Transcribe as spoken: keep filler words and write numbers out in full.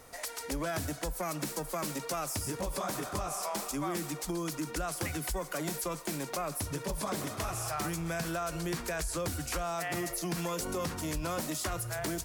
The way they perform, they perform, they pass. They perform, they pass. The way they go, they blast. What the fuck are you talking about? They perform, they pass. Bring man loud, make us up, we drag. No too much talking, not the shout.